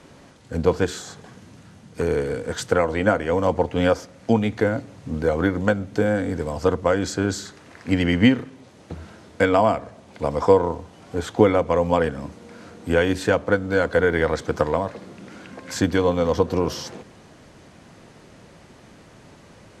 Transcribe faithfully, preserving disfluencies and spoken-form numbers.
Entonces, eh, extraordinaria, una oportunidad única de abrir mente y de conocer países y de vivir en la mar, la mejor escuela para un marino. Y ahí se aprende a querer y a respetar la mar, sitio donde nosotros